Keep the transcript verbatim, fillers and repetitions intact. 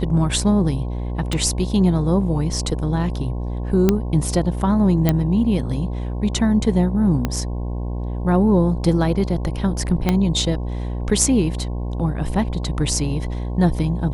acted more slowly, after speaking in a low voice to the lackey, who, instead of following them immediately, returned to their rooms. Raoul, delighted at the Count's companionship, perceived, or affected to perceive, nothing of